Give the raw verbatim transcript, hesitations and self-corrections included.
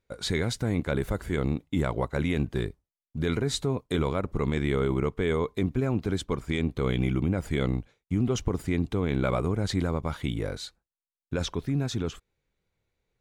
se gasta en calefacción y agua caliente. Del resto, el hogar promedio europeo emplea un tres por ciento en iluminación y un dos por ciento en lavadoras y lavavajillas. Las cocinas y los